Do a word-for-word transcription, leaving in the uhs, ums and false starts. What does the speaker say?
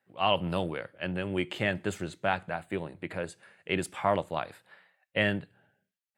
out of nowhere, and then we can't disrespect that feeling because it is part of life. And